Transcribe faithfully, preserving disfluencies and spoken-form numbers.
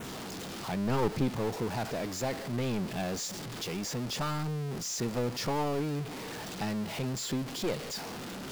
I know people who have the exact name as Jason Chan, Silver Troy, and Heng Swee Kiat.